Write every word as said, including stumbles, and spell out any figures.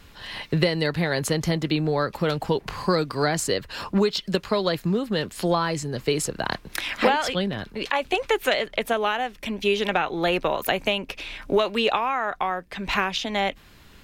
than their parents and tend to be more, quote unquote, progressive, which the pro-life movement flies in the face of that. How well, do you explain that? I think that's a, it's a lot of confusion about labels. I think what we are are compassionate